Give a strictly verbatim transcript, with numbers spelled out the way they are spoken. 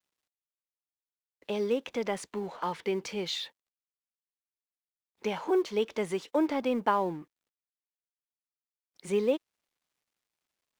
Er legte das Buch auf den Tisch. Der Hund legte sich unter den Baum. Sie legten